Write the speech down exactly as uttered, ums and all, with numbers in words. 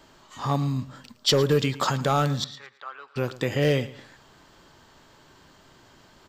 हम चौधरी खानदान से ताल्लुक़ रखते हैं।